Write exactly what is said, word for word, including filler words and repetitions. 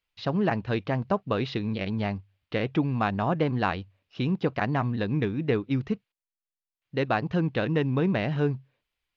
Sóng làn thời trang tóc bởi sự nhẹ nhàng, trẻ trung mà nó đem lại, khiến cho cả nam lẫn nữ đều yêu thích. Để bản thân trở nên mới mẻ hơn,